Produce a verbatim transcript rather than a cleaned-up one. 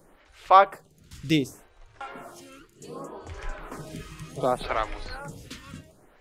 Fuck this. Asramus.